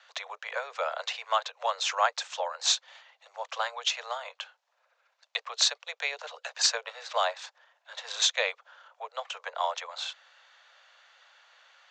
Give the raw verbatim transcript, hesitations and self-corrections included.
It would be over, and he might at once write to Florence in what language he liked. It would simply be a little episode in his life, and his escape would not have been arduous.